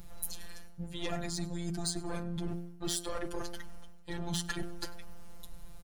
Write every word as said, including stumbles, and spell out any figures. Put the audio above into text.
Viene eseguito seguendo lo storyboard e uno script.